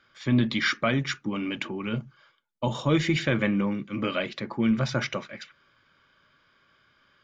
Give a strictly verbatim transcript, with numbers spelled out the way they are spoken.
findet die Spaltspuren-Methode auch häufig Verwendung im Bereich der Kohlenwasserstoffexploration.